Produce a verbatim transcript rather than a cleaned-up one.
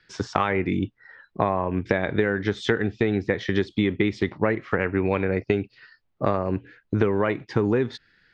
society, um, that there are just certain things that should just be a basic right for everyone. And I think um, the right to live